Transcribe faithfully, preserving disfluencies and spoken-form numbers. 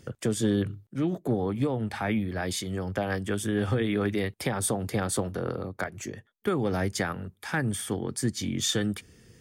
的，就是如果用台语来形容，当然就是会有一点听送听送的感觉。对我来讲，探索自己身体